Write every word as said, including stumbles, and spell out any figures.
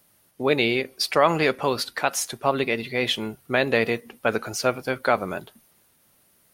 Winnie strongly opposed cuts to public education mandated by the Conservative government.